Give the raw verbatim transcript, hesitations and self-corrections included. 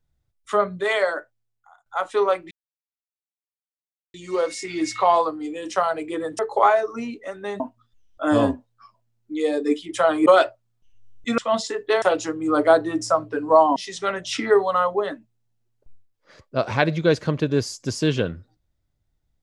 from there, I feel like the U F C is calling me. They're trying to get in there quietly, and then, uh, oh. yeah, they keep trying to get. But you know, she's gonna sit there touching me like I did something wrong. She's gonna cheer when I win. Uh, how did you guys come to this decision?